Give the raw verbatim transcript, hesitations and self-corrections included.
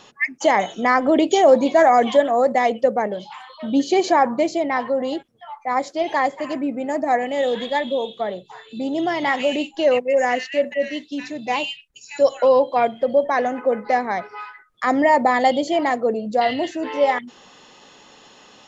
চার, নাগরিকের অধিকার অর্জন ও দায়িত্ব পালন। বিশ্বের সব দেশের নাগরিক রাষ্ট্রের কাছ থেকে বিভিন্ন ধরনের অধিকার ভোগ করে। বিনিময়ে নাগরিককে ও রাষ্ট্রের প্রতি কিছু দায়িত্ব ও কর্তব্য পালন করতে হয়। আমরা বাংলাদেশের নাগরিক। জন্মসূত্রে